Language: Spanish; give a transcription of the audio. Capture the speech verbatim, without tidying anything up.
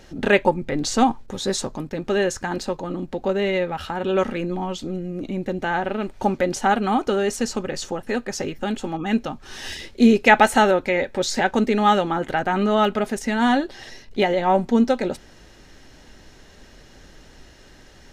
recompensó, pues eso, con tiempo de descanso, con un poco de bajar los ritmos, intentar compensar, ¿no?, todo ese sobreesfuerzo que se hizo en su momento. ¿Y qué ha pasado? Que pues se ha continuado maltratando al profesional y ha llegado a un punto que los